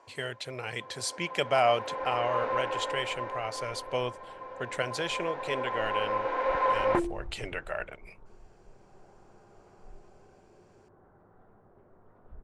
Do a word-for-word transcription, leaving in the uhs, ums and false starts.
here tonight to speak about our registration process, both for transitional kindergarten and for kindergarten.